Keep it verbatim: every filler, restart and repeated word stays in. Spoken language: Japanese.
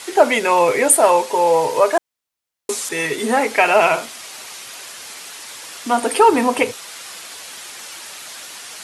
旅の良さをこう分かっていないから、まあ、あと興味も結構